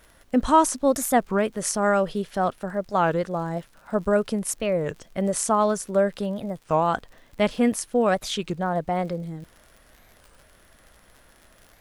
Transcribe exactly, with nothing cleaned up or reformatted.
Impossible to separate the sorrow he felt for her blighted life, her broken spirit, and the solace lurking in the thought that henceforth she could not abandon him.